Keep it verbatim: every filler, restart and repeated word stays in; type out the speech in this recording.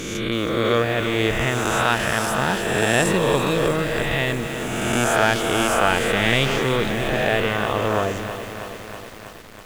ready and slash e slash make sure you put that in, otherwise